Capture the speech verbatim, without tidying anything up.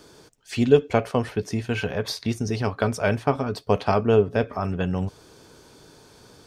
Viele plattformspezifische Apps ließen sich auch ganz einfach als portable Webanwendung